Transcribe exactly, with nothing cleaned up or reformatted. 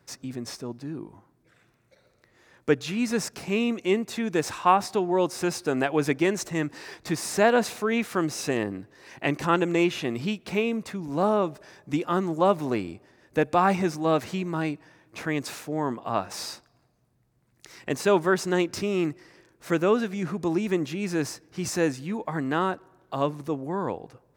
even still do. But Jesus came into this hostile world system that was against him to set us free from sin and condemnation. He came to love the unlovely, that by his love he might transform us. And so verse nineteen, for those of you who believe in Jesus, he says, you are not of the world.